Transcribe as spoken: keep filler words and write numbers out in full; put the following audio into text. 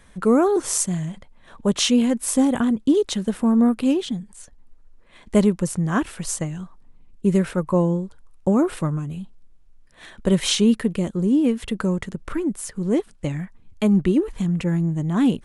Girls said what she had said on each of the former occasions, that it was not for sale, either for gold or for money. But if she could get leave to go to the prince who lived there and be with him during the night,